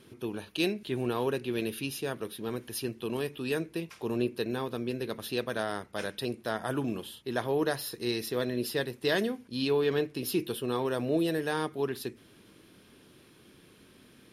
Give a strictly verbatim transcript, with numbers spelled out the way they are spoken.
Tublasquén, que es una obra que beneficia a aproximadamente ciento nueve estudiantes con un internado también de capacidad para, para treinta alumnos. Las obras eh, se van a iniciar este año y obviamente, insisto, es una obra muy anhelada por el sector.